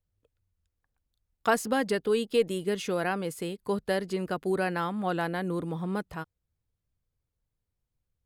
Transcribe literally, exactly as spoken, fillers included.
قصبہ جتوئی کے دیگر شعراء میں سے کہتر جن کا پورا نام مولانا نور محمد تھا ۔